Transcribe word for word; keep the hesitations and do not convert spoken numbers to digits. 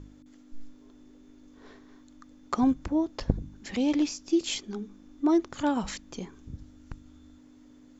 компот в реалистичном майнкрафте